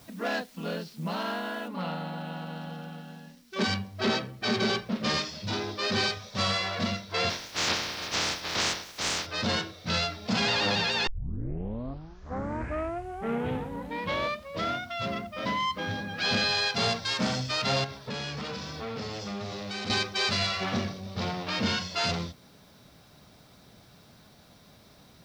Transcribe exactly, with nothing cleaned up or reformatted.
breathless, my, my.